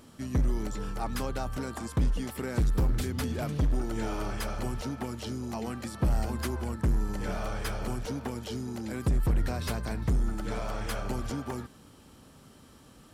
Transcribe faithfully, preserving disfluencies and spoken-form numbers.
Euros. I'm not that fluent in speaking French. Don't blame me, I'm Igbo. Yeah, yeah. Bonjour, bonjour. I want this bag. Bonjour, bonjour. Yeah, yeah. Bonjour, bonjour. Anything for the cash I can do. Yeah, yeah. Bonjour, bonjour.